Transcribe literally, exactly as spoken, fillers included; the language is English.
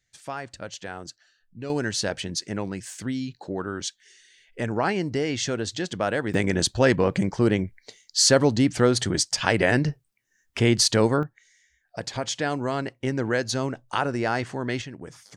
five touchdowns, no interceptions in only three quarters. And Ryan Day showed us just about everything in his playbook, including several deep throws to his tight end, Cade Stover, a touchdown run in the red zone out of the I formation with